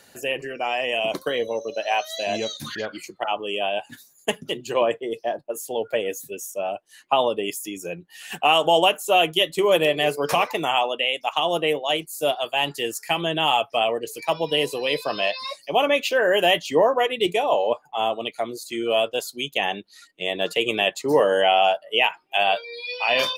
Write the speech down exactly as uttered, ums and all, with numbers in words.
As Andrew and I uh, crave over the apps that yep, yep. you should probably uh, enjoy at a slow pace this uh, holiday season. Uh, well, let's uh, get to it. And as we're talking the holiday, the Holiday Lights uh, event is coming up. Uh, we're just a couple days away from it. I want to make sure that you're ready to go uh, when it comes to uh, this weekend and uh, taking that tour. Uh, yeah, uh, I